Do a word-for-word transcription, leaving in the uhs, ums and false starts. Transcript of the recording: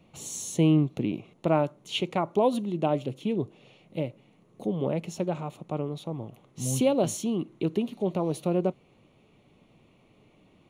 sempre, para checar a plausibilidade daquilo, é como é que essa garrafa parou na sua mão. Muito Se ela bem. sim, eu tenho que contar uma história da...